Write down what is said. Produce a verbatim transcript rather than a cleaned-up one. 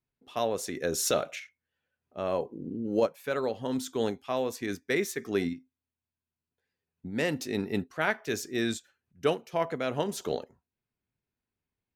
policy as such. Uh, what federal homeschooling policy is basically meant in, in practice is don't talk about homeschooling.